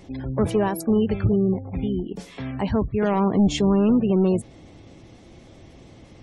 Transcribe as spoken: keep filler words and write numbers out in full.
or if you ask me, the Queen Bee. I hope you're all enjoying the amazing